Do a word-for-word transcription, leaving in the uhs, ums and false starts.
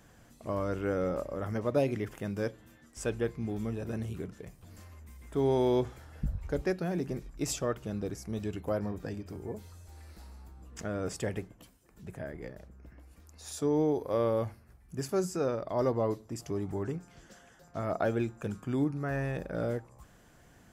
और और हमें पता है कि लिफ्ट के अंदर सब्जेक्ट मूवमेंट ज़्यादा नहीं करते, तो करते तो हैं लेकिन इस शॉट के अंदर इसमें जो रिक्वायरमेंट बताएगी तो वो स्टैटिक दिखाया गया है। So this was all about the story boarding. I will conclude my